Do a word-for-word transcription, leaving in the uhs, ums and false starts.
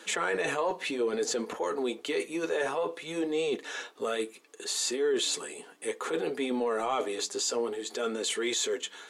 trying to help you, and it's important we get you the help you need. Like, seriously, it couldn't be more obvious to someone who's done this research.